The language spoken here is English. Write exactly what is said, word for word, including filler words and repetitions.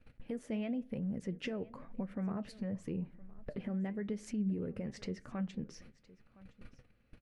He'll say anything as a joke or from obstinacy, but he'll never deceive you against his conscience.